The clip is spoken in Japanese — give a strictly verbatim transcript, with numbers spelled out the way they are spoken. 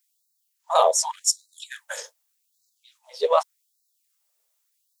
ああ、そうです。にじゅうは